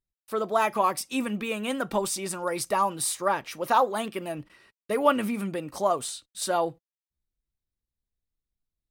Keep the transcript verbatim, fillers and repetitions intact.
for the Blackhawks even being in the postseason race down the stretch. Without Lankinen, they wouldn't have even been close. So,